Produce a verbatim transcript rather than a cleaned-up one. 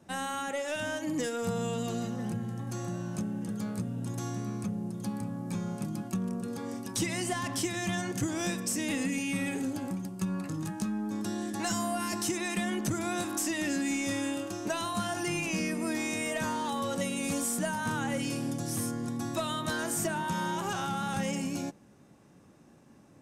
Not enough. Cause I couldn't prove to you. No, I couldn't prove to you. Now I live with all these lies by my side.